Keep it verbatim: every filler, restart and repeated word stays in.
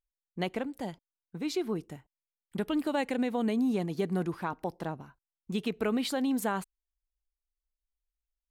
Nekrmte, vyživujte. Doplňkové krmivo není jen jednoduchá potrava. Díky promyšleným zásahům